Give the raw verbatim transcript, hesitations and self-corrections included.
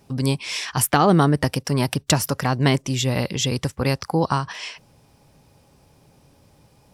a stále máme takéto nejaké častokrát méty, že, že je to v poriadku a